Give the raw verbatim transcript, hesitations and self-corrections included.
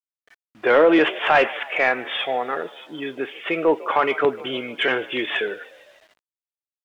The earliest side-scan sonars used a single conical beam transducer.